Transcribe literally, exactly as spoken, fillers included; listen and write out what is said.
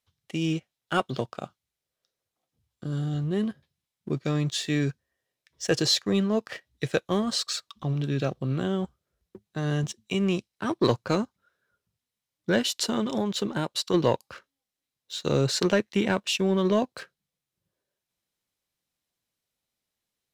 the app locker. And then we're going to set a screen lock if it asks. I'm going to do that one now. And in the app locker, let's turn on some apps to lock. So select the apps you want to lock.